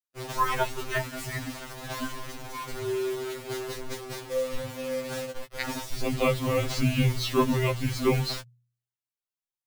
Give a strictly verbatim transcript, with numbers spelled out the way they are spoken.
Sometimes when I see you struggling up these hills,